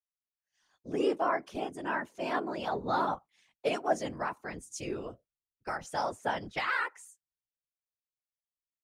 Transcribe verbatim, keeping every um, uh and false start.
Leave our kids and our family alone. It was in reference to Garcelle's son, Jax.